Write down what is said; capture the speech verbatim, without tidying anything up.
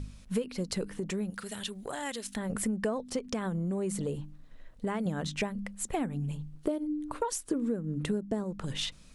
Victor took the drink without a word of thanks and gulped it down noisily. Lanyard drank sparingly, then crossed the room to a bell push.